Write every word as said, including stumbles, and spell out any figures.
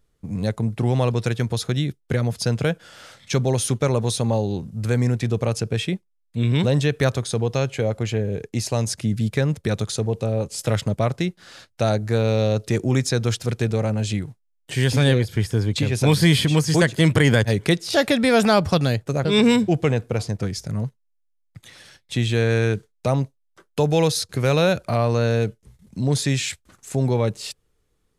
nejakom druhom alebo treťom poschodí, priamo v centre, čo bolo super, lebo som mal dve minúty do práce peši. Mm-hmm. Lenže piatok, sobota, čo je akože islandský víkend, piatok, sobota, strašná party, tak uh, tie ulice do štvrtej do rána žijú. Čiže sa nevyspíš cez víkend. Musíš, musíš buď, sa k tým pridať. Hej, keď, ja, keď bývaš na obchodnej. To tak, mm-hmm. Úplne presne to isté. No. Čiže tam to bolo skvelé, ale musíš fungovať